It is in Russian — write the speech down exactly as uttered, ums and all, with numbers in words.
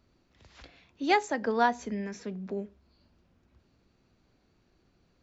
я согласен на судьбу